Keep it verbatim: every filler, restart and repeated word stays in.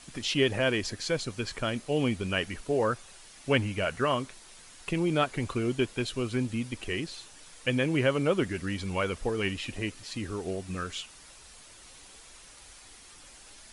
that she had had a success of this kind only the night before, when he got drunk, can we not conclude that this was indeed the case? And then we have another good reason why the poor lady should hate to see her old nurse.